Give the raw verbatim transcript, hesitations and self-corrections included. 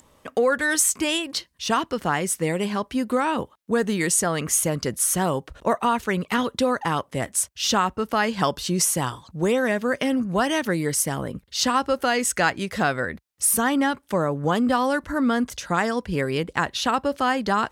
Order stage? Shopify's there to help you grow. Whether you're selling scented soap or offering outdoor outfits, Shopify helps you sell. Wherever and whatever you're selling, Shopify's got you covered. Sign up for a one dollar per month trial period at shopify dot